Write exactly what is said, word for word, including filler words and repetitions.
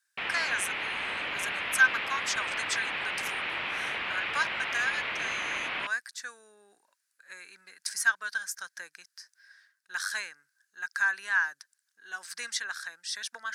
אוקיי, אז אני, אז אני אמצא מקום שהעובדים שלי יתנדבו בו. אבל פה את מתארת אה, פרויקט שהוא אה, עם תפיסה הרבה יותר אסטרטגית, לכם, לקהל יעד, לעובדים שלכם, שיש בו משהו